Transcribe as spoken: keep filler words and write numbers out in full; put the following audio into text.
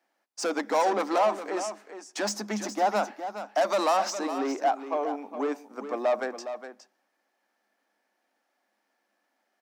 So the goal of love is just to be together, everlastingly at home with the beloved.